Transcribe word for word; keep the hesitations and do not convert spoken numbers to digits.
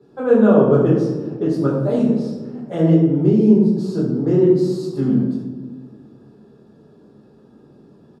I don't know, but it's, it's Matthias, and it means submitted student.